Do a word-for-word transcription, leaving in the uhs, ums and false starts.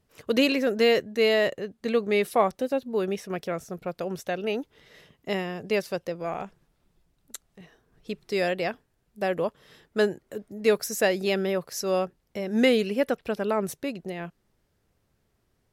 Och det, är liksom, det, det, det låg mig i fatet att bo i Midsommarkransen och prata omställning. Eh, dels för att det var hippt att göra det där och då. Men det är också så här, ger mig också eh, möjlighet att prata landsbygd när jag